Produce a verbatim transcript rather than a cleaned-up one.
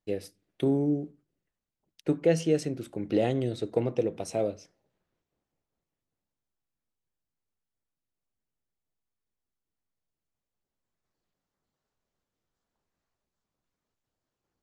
es. ¿Tú, tú qué hacías en tus cumpleaños o cómo te lo pasabas?